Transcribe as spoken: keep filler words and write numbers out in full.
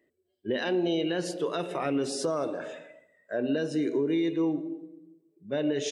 لأني لست أفعل الصالح الذي أريد بل